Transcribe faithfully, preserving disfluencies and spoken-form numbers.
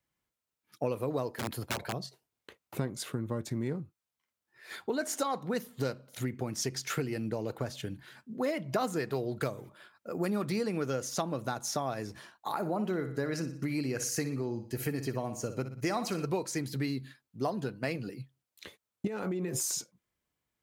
Oliver, welcome to the podcast. Thanks for inviting me on. Well, let's start with the three point six trillion dollars question. Where does it all go? When you're dealing with a sum of that size, I wonder if there isn't really a single definitive answer, but the answer in the book seems to be London mainly. Yeah, I mean, it's